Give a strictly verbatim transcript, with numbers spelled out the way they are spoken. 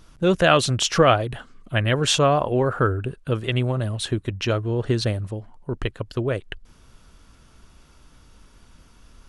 Though thousands tried, I never saw or heard of anyone else who could juggle his anvil or pick up the weight.